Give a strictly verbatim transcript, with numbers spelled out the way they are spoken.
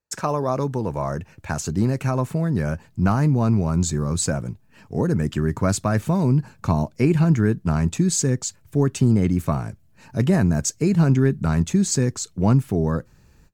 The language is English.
Colorado Boulevard, Pasadena, California, nine one one zero seven. Or to make your request by phone, call eight hundred, nine two six, one four eight five. Again, that's eight hundred, nine two six, one four eight five.